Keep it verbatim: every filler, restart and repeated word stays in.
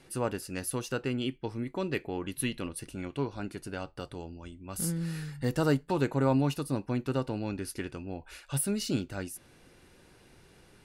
実はですね、そうした点に一歩踏み込んでこうリツイートの責任を問う判決であったと思います。えー、ただ一方でこれはもう一つのポイントだと思うんですけれども、蓮見市に対する